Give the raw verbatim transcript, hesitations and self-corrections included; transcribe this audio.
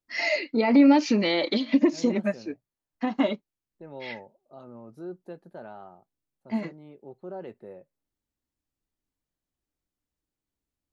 やりますね。やります、やりやります。ますよね。はい。でも、あの、ずーっとやってたら、さすがええ。に怒られて、